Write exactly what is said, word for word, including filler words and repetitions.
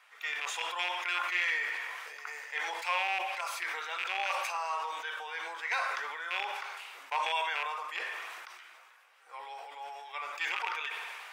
que nosotros creo que eh, hemos estado casi rayando hasta donde podemos llegar. Yo creo vamos a mejorar también, os lo, os lo garantizo porque